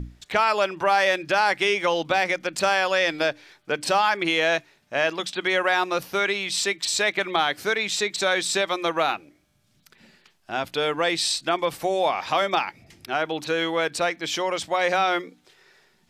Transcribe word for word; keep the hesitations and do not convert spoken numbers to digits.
Kylan Bray and Dark Eagle back at the tail end. Uh, the time here uh, looks to be around the thirty-six second mark. thirty-six oh seven the run. After race number four, Homer able to uh, take the shortest way home.